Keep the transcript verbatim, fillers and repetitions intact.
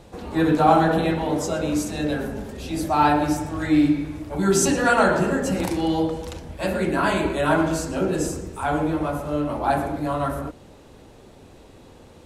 We have a daughter, Campbell, and son Easton. They're, she's five, he's three. And we were sitting around our dinner table every night, and I would just notice I would be on my phone, my wife would be on our phone.